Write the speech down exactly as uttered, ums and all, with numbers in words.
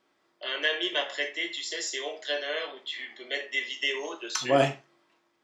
Un ami m'a prêté, tu sais, ces home trainers où tu peux mettre des vidéos dessus. Ouais.